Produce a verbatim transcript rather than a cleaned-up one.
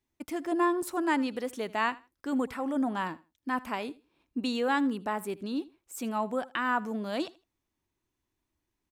लैथोगोनां सनानि ब्रेसलेटआ गोमोथावल' नङा, नाथाय बेयो आंनि बाजेटनि सिङावबो आबुङै।